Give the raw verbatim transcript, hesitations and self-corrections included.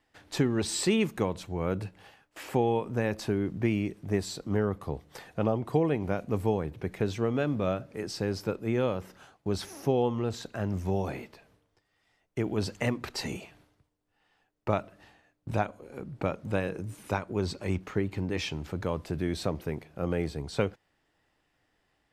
to receive God's word for there to be this miracle. And I'm calling that the void, because remember, it says that the earth was formless and void. It was empty. But that, but there, that was a precondition for God to do something amazing. So